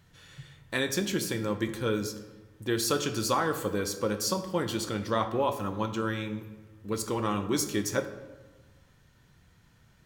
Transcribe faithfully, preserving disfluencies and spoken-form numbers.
And it's interesting though, because there's such a desire for this, but at some point it's just going to drop off. And I'm wondering what's going on in WizKids' head.